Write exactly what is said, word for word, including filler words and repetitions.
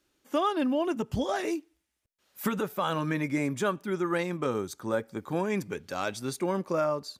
fun and wanted to play. For the final minigame, jump through the rainbows, collect the coins, but dodge the storm clouds.